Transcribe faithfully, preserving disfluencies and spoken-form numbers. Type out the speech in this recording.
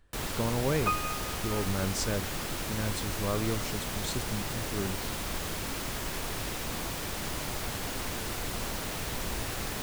"It's gone away," the old man said, in answer to Alyosha's persistent inquiries.